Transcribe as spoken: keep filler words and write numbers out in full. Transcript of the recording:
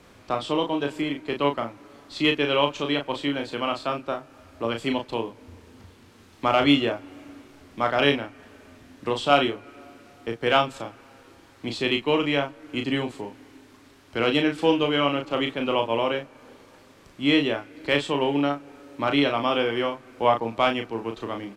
Tan solo con decir que tocan siete de los ocho días posibles en Semana Santa, lo decimos todo. Maravilla, Macarena, Rosario, Esperanza, Misericordia y Triunfo. Pero allí en el fondo veo a nuestra Virgen de los Dolores y ella, que es solo una, María, la Madre de Dios, os acompañe por vuestro camino.